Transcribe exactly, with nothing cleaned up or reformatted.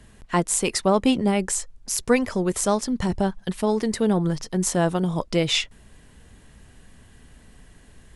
Add six well-beaten eggs, sprinkle with salt and pepper and fold into an omelette and serve on a hot dish.